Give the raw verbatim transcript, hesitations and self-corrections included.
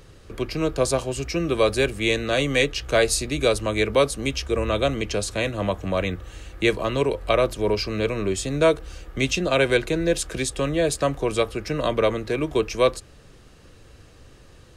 Փոչունը տասախոսություն տված էր Վիեննայի մեջ Կայսիդի գազմագերբած միջկրոնական միջազգային համակումարին եւ անոր արած որոշումներուն լույսին տակ միջին արևելքեն ներս քրիստոնյա իսլամ գործակցություն ամրապնդելու կոչված